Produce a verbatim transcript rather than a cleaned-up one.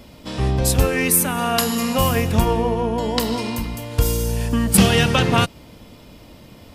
吹散哀痛，昨日不怕。